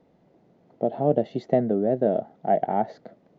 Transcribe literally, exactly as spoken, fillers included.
"But how does she stand the weather?" I ask.